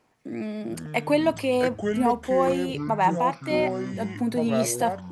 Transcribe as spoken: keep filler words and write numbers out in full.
Mhmm, è quello Mhmm, è che prima quello o che, poi mhmm, vabbè, a prima o parte dal poi punto di vabbè, a vista par